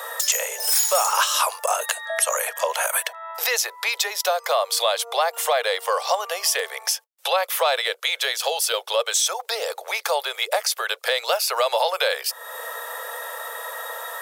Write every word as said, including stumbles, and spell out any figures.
Jane. Ah, humbug. Sorry, old habit. Visit bjs.com slash Black Friday for holiday savings. Black Friday at B J's Wholesale Club is so big, we called in the expert at paying less around the holidays.